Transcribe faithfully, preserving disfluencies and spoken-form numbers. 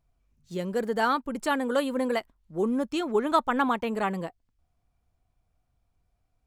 எங்கிருந்து தான் பிடிச்சானுங்களோ இவனுங்கள, ஒண்ணுத்தையும் ஒழுங்கா பண்ண மாட்டேங்கிறானுங்க.